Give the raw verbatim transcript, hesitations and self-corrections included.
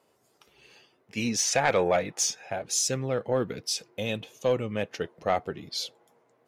These satellites have similar orbits and photometric properties.